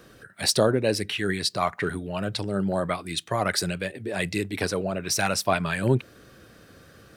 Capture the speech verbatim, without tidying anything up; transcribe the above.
I started as a curious doctor who wanted to learn more about these products, and I did because I wanted to satisfy my own